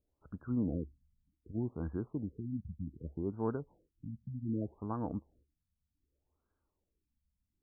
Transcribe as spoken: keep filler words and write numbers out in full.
between us. Broers en zussen die geen geïnteresseerd worden, die het verlangen om